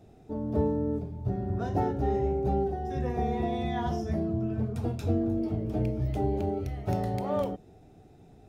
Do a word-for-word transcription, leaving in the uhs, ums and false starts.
But today, today I sing the blues.